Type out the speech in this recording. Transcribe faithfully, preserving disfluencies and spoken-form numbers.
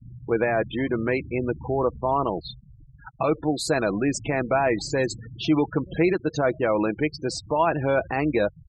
with our due to meet in the quarterfinals. Opal Center Liz Cambage says she will compete at the Tokyo Olympics despite her anger